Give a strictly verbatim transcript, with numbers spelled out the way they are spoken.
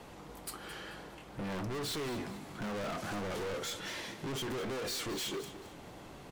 Yeah, we'll see how that how that works. You've also got this, which